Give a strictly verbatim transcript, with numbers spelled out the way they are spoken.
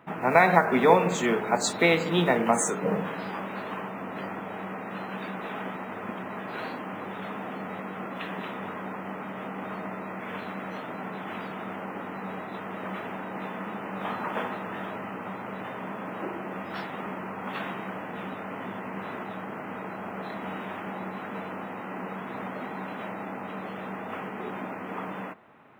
ななひゃくよんじゅうはちページになります。